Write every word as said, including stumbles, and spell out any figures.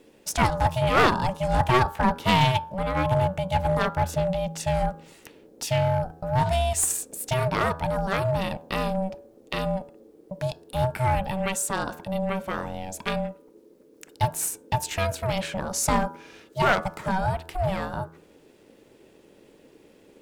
start looking out. Like, you look out for, okay, when am I going to be given the opportunity to to really s- stand up in alignment and and be anchored in myself and in my values. And it's it's transformational. So yeah, the code, Camille,